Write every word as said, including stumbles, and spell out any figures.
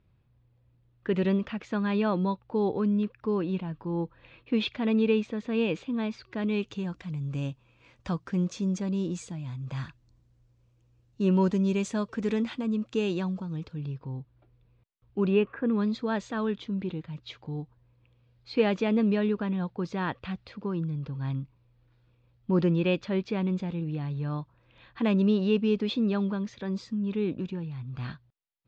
그들은 각성하여 먹고 옷 입고 일하고 휴식하는 일에 있어서의 생활 습관을 개혁하는데 더 큰 진전이 있어야 한다. 이 모든 일에서 그들은 하나님께 영광을 돌리고 우리의 큰 원수와 싸울 준비를 갖추고 쇠하지 않는 면류관을 얻고자 다투고 있는 동안 모든 일에 절제하는 자를 위하여 하나님이 예비해 두신 영광스러운 승리를 누려야 한다.